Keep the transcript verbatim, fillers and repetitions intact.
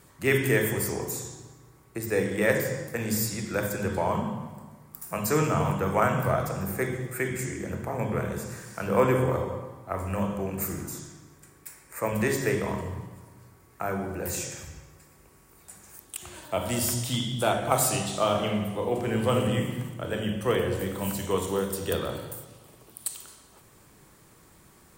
Give careful thought. Is there yet any seed left in the barn? Until now, the vine vat and the fig, fig tree and the pomegranates and the olive oil have not borne fruit. From this day on, I will bless you. Uh, please keep that passage uh, in, uh, open in front of you. Uh, let me pray as we come to God's word together.